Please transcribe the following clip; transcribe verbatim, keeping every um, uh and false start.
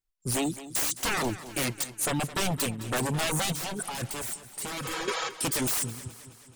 We stole it from a painting by the Norwegian artist Theodor Kittelsen.